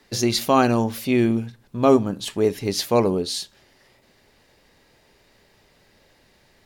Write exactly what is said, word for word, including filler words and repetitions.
these final few moments with his followers.